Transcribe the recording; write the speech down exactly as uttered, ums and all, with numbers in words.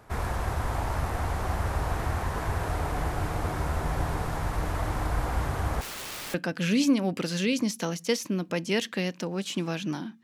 Как жизнь, образ жизни стал, естественно, поддержка это очень важна.